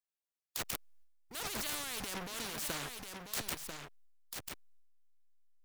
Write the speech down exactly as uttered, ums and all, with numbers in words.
No be january dem born musa.